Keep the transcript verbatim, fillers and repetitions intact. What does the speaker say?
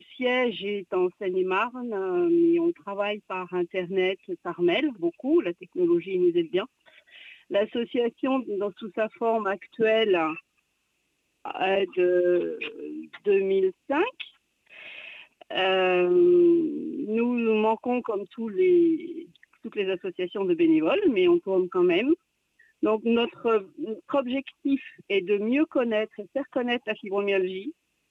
siège est en Seine-et-Marne, mais on travaille par Internet, par mail, beaucoup. La technologie nous aide bien. L'association, dans sous sa forme actuelle, est de deux mille cinq. Euh, nous, nous manquons comme tous les, toutes les associations de bénévoles, mais on tourne quand même. Donc notre, notre objectif est de mieux connaître et faire connaître la fibromyalgie,